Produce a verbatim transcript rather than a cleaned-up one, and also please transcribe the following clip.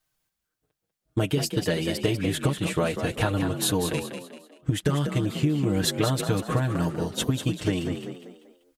My guest today is debut Scottish writer Callum McSorley, whose dark and humorous Glasgow crime novel, Squeaky Clean,